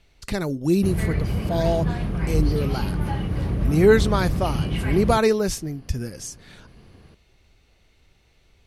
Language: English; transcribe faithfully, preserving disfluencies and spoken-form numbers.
kind of waiting for it to fall in your lap. And here's my thought for anybody listening to this.